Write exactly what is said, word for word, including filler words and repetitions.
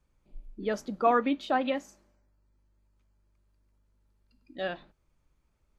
Just garbage, I guess. Ugh.